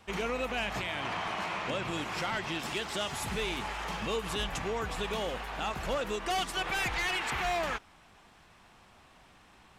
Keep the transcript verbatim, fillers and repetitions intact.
They go to the backhand. Koivu charges, gets up speed, moves in towards the goal. Now Koivu goes to the backhand, he scores!